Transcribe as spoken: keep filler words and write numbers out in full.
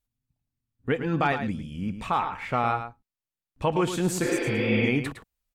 Written by Li Pa Sha. Published in sixteen May